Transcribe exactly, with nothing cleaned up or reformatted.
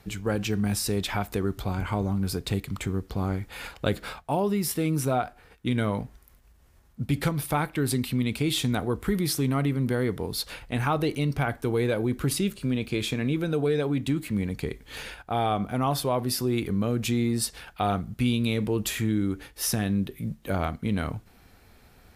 read your message, have they replied, how long does it take them to reply, like all these things that, you know, become factors in communication that were previously not even variables, and how they impact the way that we perceive communication and even the way that we do communicate. Um, and also obviously emojis, um, being able to send, um, you know,